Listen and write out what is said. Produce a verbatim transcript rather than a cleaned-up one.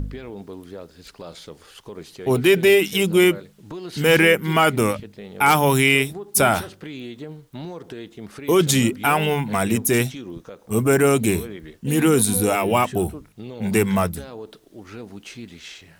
ụdịdị igwe mere mmadụ ahụghị taa. O ji anwụ malite, obere oge mmiri ozuzo awakpo ndị mmadụ.